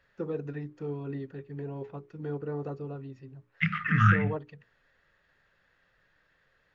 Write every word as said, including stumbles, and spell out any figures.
per dritto lì perché mi ero fatto, mi ero prenotato la visita. Ho visto qualche